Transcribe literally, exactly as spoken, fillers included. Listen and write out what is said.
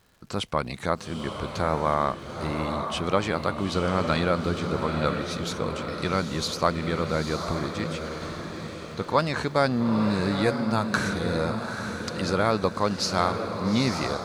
Też pani Katrin mnie pytała, i czy w razie ataku Izraela na Iran dojdzie do wojny na Bliskim Wschodzie. Iran jest w stanie miarodajnie odpowiedzieć. Dokładnie chyba jednak Izrael do końca nie wie,